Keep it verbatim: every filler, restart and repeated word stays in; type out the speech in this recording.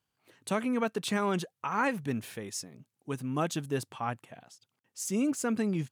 talking about the challenge I've been facing with much of this podcast. Seeing something you've